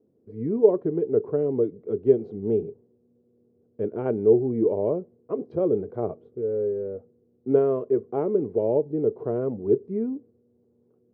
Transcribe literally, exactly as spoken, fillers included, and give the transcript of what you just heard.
If you are committing a crime against me, and I know who you are, I'm telling the cops. Yeah, yeah. Now, if I'm involved in a crime with you,